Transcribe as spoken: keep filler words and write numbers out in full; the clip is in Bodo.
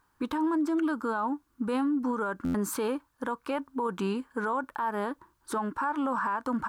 बिथांमोनजों लोगोआव बेम बुरड, मोनसे रकेट बडी रड आरो जंफार लहा दंफायो।